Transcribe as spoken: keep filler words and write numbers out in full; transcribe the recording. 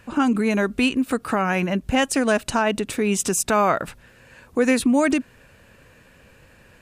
hungry and are beaten for crying, and pets are left tied to trees to starve. Where there's more de-